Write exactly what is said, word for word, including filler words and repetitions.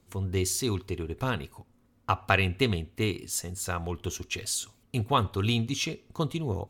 infondesse ulteriore panico, apparentemente senza molto successo, in quanto l'indice continuò